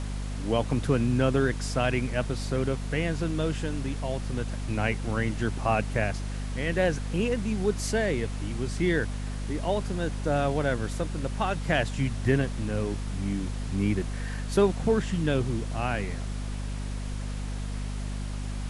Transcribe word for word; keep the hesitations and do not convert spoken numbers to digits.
Welcome to another exciting episode of Fans in Motion, the Ultimate Night Ranger podcast. And as Andy would say if he was here, the ultimate, uh, whatever, something, the podcast you didn't know you needed. So, of course, you know who I am.